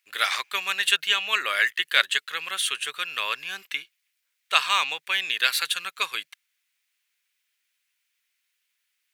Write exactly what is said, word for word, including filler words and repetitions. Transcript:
ଗ୍ରାହକମାନେ ଯଦି ଆମ ଲୟାଲ୍ଟି କାର୍ଯ୍ୟକ୍ରମର ସୁଯୋଗ ନ ନିଅନ୍ତି, ତାହା ଆମ ପାଇଁ ନିରାଶାଜନକ ହୋଇଥାଏ।